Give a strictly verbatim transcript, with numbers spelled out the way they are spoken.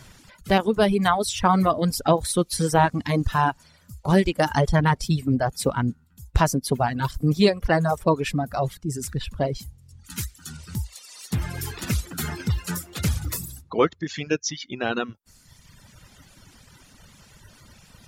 Darüber hinaus schauen wir uns auch sozusagen ein paar goldige Alternativen dazu an, passend zu Weihnachten. Hier ein kleiner Vorgeschmack auf dieses Gespräch. Gold befindet sich in einem